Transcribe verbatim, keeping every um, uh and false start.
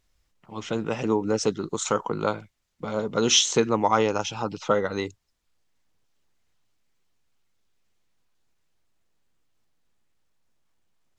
هو الفيلم ده حلو ومناسب للأسرة كلها، ما- ملوش سن معين عشان حد يتفرج عليه.